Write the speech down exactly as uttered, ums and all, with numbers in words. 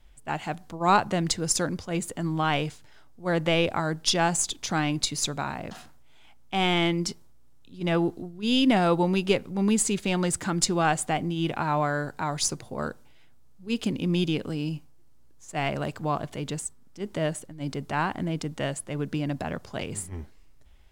that have brought them to a certain place in life where they are just trying to survive. And, you know, we know when we get, when we see families come to us that need our, our support, we can immediately say like, well, if they just did this and they did that and they did this, they would be in a better place. Mm-hmm.